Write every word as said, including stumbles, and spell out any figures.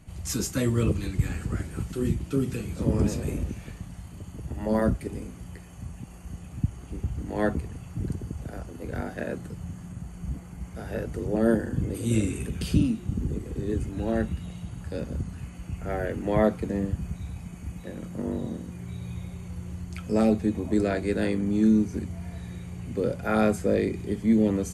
to stay relevant in the game right now? Three three things. Uh, what does it mean? Marketing. Marketing. I think I had to. I had to learn. Nigga. Yeah. The key nigga, is marketing. Uh, all right, marketing. And um, a lot of people be like, it ain't music, but I say if you want to